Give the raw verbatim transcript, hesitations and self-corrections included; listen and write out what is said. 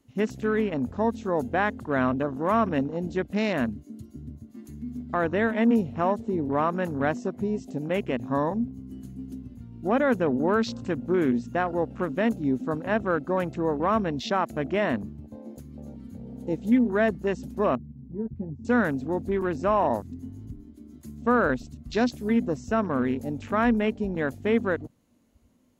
History and cultural background of ramen in Japan. Are there any healthy ramen recipes to make at home? What are the worst taboos that will prevent you from ever going to a ramen shop again? If you read this book, your concerns will be resolved. First, just read the summary and try making your favorite